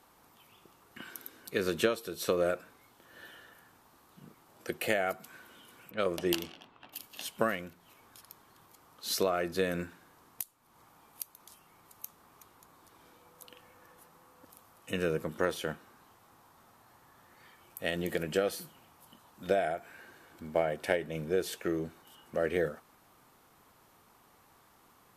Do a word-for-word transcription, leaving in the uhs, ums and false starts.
is adjusted so that the cap of the spring slides in into the compressor, and you can adjust that by tightening this screw right here.